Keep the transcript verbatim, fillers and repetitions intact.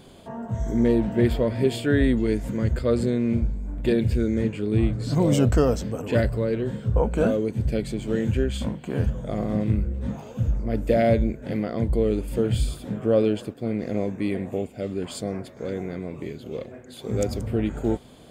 We made baseball history with my cousin getting to the major leagues. Who's uh, your cousin, by the way? Jack Leiter. Okay. Uh, with the Texas Rangers. Okay. Um, my dad and my uncle are the first brothers to play in the M L B, and both have their sons play in the M L B as well. So that's a pretty cool.